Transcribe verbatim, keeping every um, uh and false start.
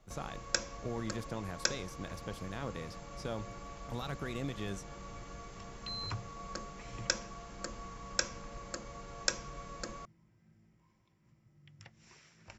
side, or you just don't have space, especially nowadays. So a lot of great images.